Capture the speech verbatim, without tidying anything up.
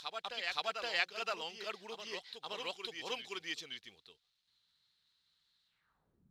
খাবারটা খাবারটা এক গাদা লঙ্কার গুঁড়ো দিয়ে আমার রক্ত গরম করে দিয়েছেন রীতিমতো।